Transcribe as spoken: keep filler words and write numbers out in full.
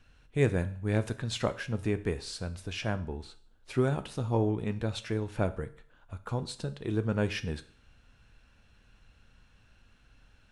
Here then we have the construction of the abyss and the shambles. Throughout the whole industrial fabric, a constant elimination is